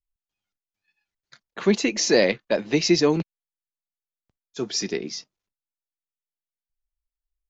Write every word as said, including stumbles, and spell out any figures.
Critics say that this is only subsidies.